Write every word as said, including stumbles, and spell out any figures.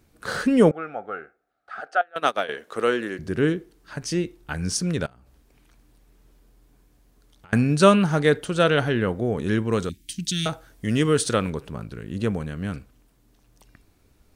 큰 욕을 먹을, 다 잘려나갈 그럴 일들을 하지 않습니다. 안전하게 투자를 하려고 일부러 저 투자 유니버스라는 것도 만들어요. 이게 뭐냐면